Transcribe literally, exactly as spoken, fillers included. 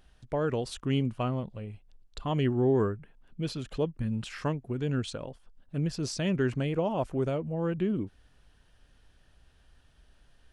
Bartle screamed violently. Tommy roared. Missus Clubpin shrunk within herself, and Missus Sanders made off without more ado.